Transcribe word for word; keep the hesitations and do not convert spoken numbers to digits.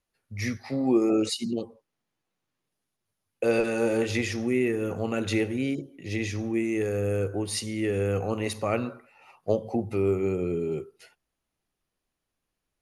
Du coup, heu, sinon Heu, j'ai joué, heu, en Algérie, j'ai joué, heu, aussi, heu, en Espagne, en coupe, heu